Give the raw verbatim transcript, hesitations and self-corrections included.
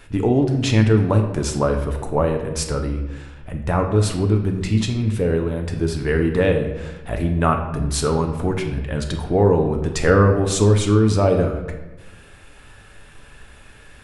The old enchanter liked this life of quiet and study, and doubtless would have been teaching in Fairyland to this very day, had he not been so unfortunate as to quarrel with the terrible sorcerer Zidoc.